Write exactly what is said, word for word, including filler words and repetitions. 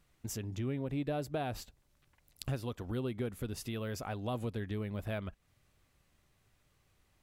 and doing what he does best has looked really good for the Steelers. I love what they're doing with him.